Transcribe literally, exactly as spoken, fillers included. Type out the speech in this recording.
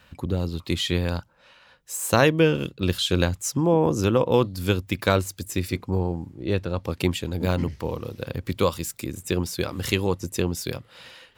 הנקודה הזאת היא שהסייבר לכשלעצמו זה לא עוד ורטיקל ספציפי כמו יתר הפרקים שנגענו פה, לא יודע, פיתוח עסקי זה ציר מסוים, מחירות זה ציר מסוים.